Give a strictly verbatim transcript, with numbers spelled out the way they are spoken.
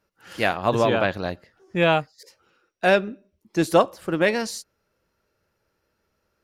Ja, hadden dus we allebei ja. gelijk. Ja. Um, dus dat voor de Megas.